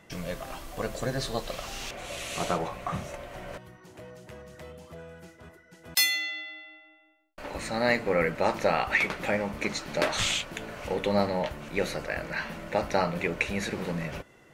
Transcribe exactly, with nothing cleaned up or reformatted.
うめえかな。俺これで育ったな。朝ごはん。幼い頃にバターいっぱいのっけちったわ。大人の良さだよな。バターの量気にすることねえの。